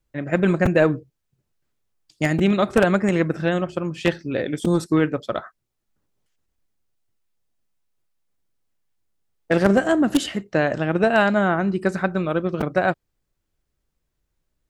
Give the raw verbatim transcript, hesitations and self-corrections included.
يعني بحب المكان ده قوي. يعني دي من اكتر الاماكن اللي بتخليني اروح شرم الشيخ، ل- لسوهو سكوير ده بصراحه. الغردقه ما فيش حته، الغردقه انا عندي كذا حد من قرايبي في الغردقه.